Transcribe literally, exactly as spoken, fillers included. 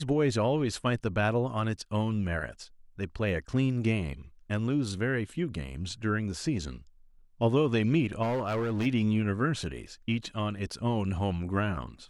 These boys always fight the battle on its own merits. They play a clean game and lose very few games during the season, although they meet all our leading universities, each on its own home grounds.